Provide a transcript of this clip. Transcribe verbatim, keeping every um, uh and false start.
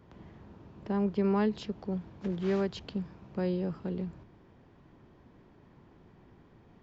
там где мальчику у девочки поехали